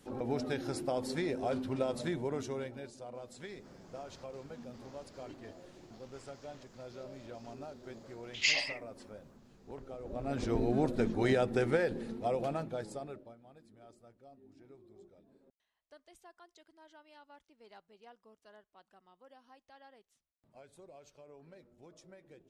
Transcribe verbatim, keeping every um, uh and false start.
Ոչ թե խստացվի, այլ թուլացվի, որոշ օրենքներ սառացվի, դա աշխարհում է կընդունված կարգ է։ Տնտեսական ճգնաժամի ժամանակ պետք է օրենքներ սառացվեն, որ կարողանան ժողովուրդը գոյատևել, կարողանան այս ծանր պայմանից միասնական ուժերով դուրս գալ։ Տնտեսական ճգնաժամի ավարտի վերաբերյալ գործարար պատգամավորը հայտարարեց. Այսօր աշխարհում մեկ ոչ մեկը